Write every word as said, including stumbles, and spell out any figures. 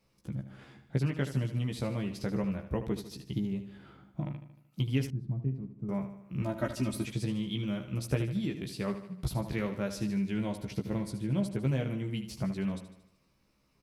Хотя, мне кажется, между ними все равно есть огромная пропасть, и, и если смотреть вот на картину с точки зрения именно ностальгии, то есть я вот посмотрел, да, середину девяностых, чтобы вернуться в девяностые, вы, наверное, не увидите там девяностые.